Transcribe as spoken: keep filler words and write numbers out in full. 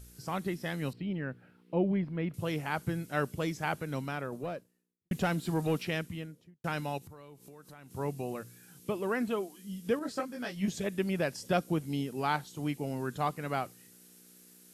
Asante Samuel Senior always made play happen or plays happen no matter what. Two-time Super Bowl champion, two-time All-Pro, four-time Pro Bowler. But Lorenzo, there was something that you said to me that stuck with me last week when we were talking about